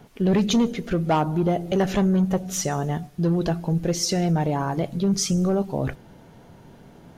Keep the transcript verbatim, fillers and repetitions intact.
L'origine più probabile è la frammentazione, dovuta a compressione mareale di un singolo corpo.